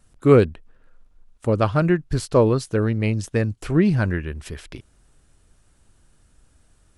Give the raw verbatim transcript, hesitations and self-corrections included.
Good. For the hundred pistoles there remains then three hundred and fifty.